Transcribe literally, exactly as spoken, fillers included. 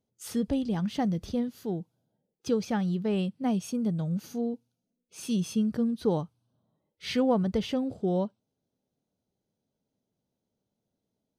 慈悲良善的天父就像一位耐心的农夫，细心耕作，使我们的生活